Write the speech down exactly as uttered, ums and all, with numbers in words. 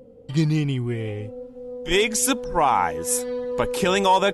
Anyway. Big surprise. But killing all the